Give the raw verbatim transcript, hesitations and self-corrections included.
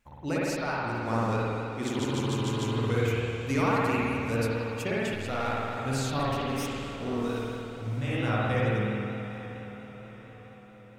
Let's start with one that is controversial. The idea that churches are misogynistic or that men are better than